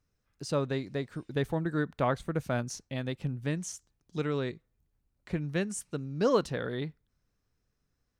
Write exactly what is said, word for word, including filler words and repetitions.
so they they they formed a group, Dogs for Defense, and they convinced literally convinced the military